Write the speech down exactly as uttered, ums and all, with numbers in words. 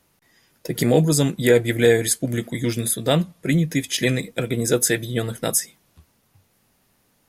Таким образом, я объявляю Республику Южный Судан принятой в члены Организации Объединенных Наций.